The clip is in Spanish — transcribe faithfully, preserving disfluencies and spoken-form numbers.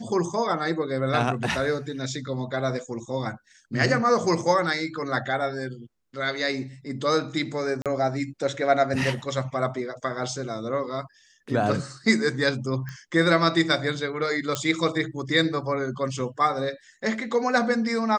Hulk Hogan ahí, porque es verdad, ah. el propietario tiene así como cara de Hulk Hogan. Me ha llamado Hulk Hogan ahí con la cara de rabia y, y todo el tipo de drogadictos que van a vender cosas para pagarse la droga. Claro. Y, y decías tú, qué dramatización seguro, y los hijos discutiendo por el, con su padre. Es que cómo le has vendido una